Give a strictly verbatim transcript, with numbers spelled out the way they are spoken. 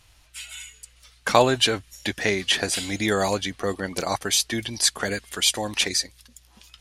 College of DuPage has a meteorology program that offers students credit for storm chasing.